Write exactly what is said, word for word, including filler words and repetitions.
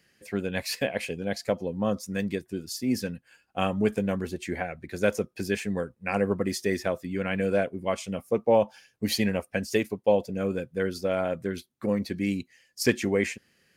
through the next, actually the next couple of months, and then get through the season um, with the numbers that you have, because that's a position where not everybody stays healthy. You and I know that. We've watched enough football. We've seen enough Penn State football to know that there's uh, there's going to be situations